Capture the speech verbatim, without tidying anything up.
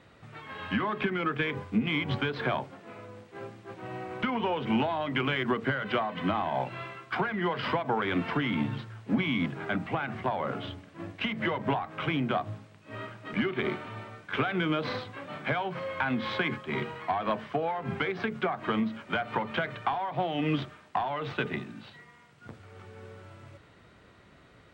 Your community needs this help. Do those long-delayed repair jobs now. Trim your shrubbery and trees, weed and plant flowers. Keep your block cleaned up. Beauty, cleanliness, health, and safety are the four basic doctrines that protect our homes, our cities.